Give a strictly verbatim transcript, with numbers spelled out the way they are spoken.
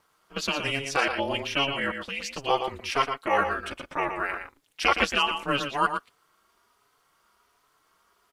Episode of the Inside Bowling Show, we are pleased to welcome Chuck Gardner to the program. Chuck is known for his work